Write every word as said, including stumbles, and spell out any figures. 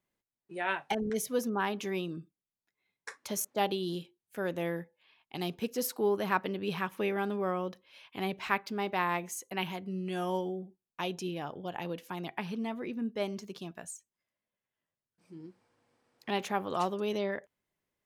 Yeah. And this was my dream, to study further. And I picked a school that happened to be halfway around the world, and I packed my bags, and I had no idea what I would find there. I had never even been to the campus. Mm-hmm. And I traveled all the way there.